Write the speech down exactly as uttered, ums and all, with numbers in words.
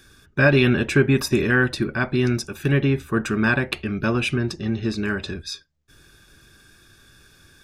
Badian attributes the error to Appian's affinity for dramatic embellishment in his narratives.